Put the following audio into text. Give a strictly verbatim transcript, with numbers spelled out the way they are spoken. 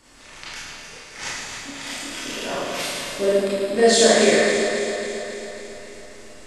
With this right here.